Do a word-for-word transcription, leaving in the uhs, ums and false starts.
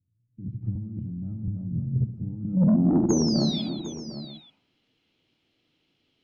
These powers are now held by the Florida